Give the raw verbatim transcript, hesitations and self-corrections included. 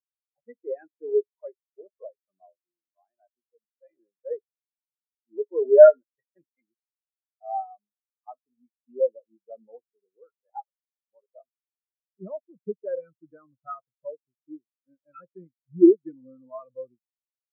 I think the answer was quite forthright from Eldon and Ryan. I think what he's saying is, hey, look where we are in the standings. Um, how can we feel that we've done most of the work to have more to come? He also took that answer down the path of culture, too. And, and I think he is going to learn a lot about his